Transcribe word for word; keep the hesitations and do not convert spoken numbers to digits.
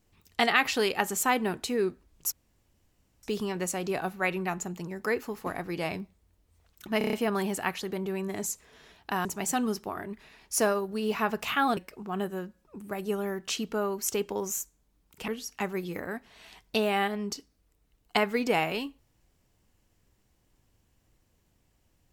And actually, as a side note too, speaking of this idea of writing down something you're grateful for every day, my family has actually been doing this um, since my son was born. So we have a calendar, like one of the regular cheapo Staples calendars every year. And every day,